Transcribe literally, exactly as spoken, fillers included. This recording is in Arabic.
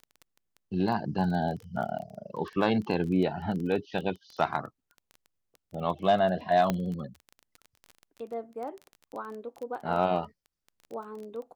لا، ده انا ده انا اوف لاين تربيع. انا دلوقتي شغال في الصحراء، انا اوف لاين عن الحياه عموما. ايه ده بجد؟ وعندكم بقى اه وعندكم